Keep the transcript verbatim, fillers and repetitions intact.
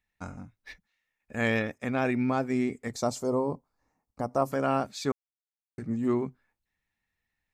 ε, ένα ρημάδι εξάσφαιρο, κατάφερα σε παιχνιδιού